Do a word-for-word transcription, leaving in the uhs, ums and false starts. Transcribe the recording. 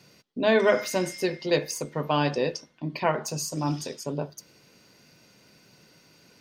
No representative glyphs are provided, and character semantics are left.